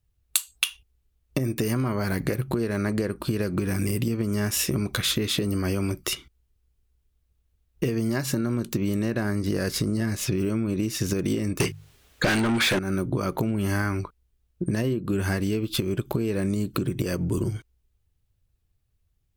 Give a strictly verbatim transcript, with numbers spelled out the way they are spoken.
Ente y'amabara garikwera n'agarikwiragura nerya ebinyaatsi omu kasheeshe enyima y'omuti. Ebinyaatsi n'omuti biine erangi ya kinyaatsi biri omu irisizo ry'ente kandi omushana nigwaka omu ihangwe. N'ahaiguru hariyo ebicu birikwera n'eiguru rya bururu.